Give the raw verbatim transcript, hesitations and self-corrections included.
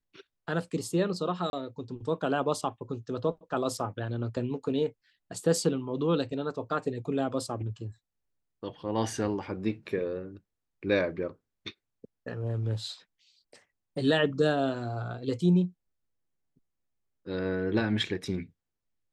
انا في كريستيانو صراحه كنت متوقع لاعب اصعب، فكنت بتوقع الاصعب يعني. انا كان ممكن ايه استسهل الموضوع، لكن انا توقعت ان يكون لاعب اصعب من كده. طب خلاص يلا هديك آه، لاعب يلا. تمام ماشي. اللاعب ده لاتيني؟ آه لا مش لاتيني.